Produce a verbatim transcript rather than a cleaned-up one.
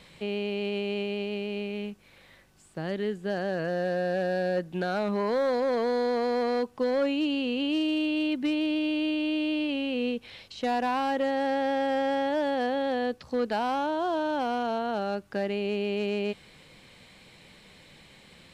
सरजद न हो कोई भी शरारत खुदा करे।